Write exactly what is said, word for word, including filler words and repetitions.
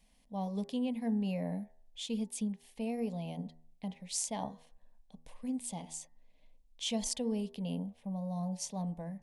While looking in her mirror, she had seen fairyland and herself, a princess, just awakening from a long slumber.